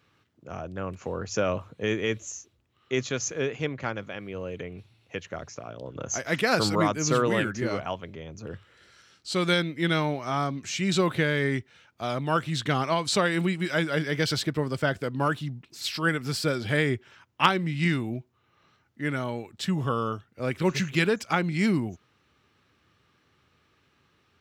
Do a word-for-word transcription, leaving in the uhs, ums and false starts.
uh, known for. So it, it's it's just him kind of emulating Hitchcock style in this. I, I guess from I Rod mean, it was Serling weird, to yeah. Alvin Ganzer. So then, you know, um, she's okay. Uh, Marky's gone. Oh, sorry. We, we I, I guess I skipped over the fact that Marky straight up just says, "Hey, I'm you," you know, to her. Like, don't you get it? I'm you.